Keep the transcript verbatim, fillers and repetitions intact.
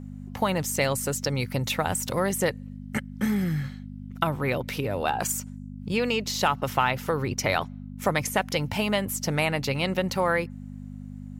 point of sale system you can trust, or is it a real P O S? You need Shopify for retail. From accepting payments to managing inventory,